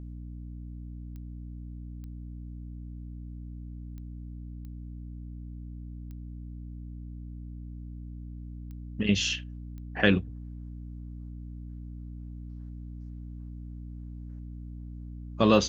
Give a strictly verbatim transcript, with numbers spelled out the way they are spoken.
ماشي. حلو. خلاص.